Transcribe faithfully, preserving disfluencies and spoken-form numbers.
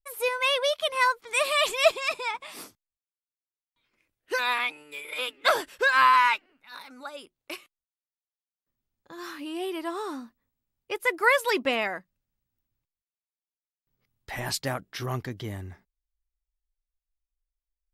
Zume, we can help. I'm late. Oh, he ate it all. It's a grizzly bear. Passed out drunk again.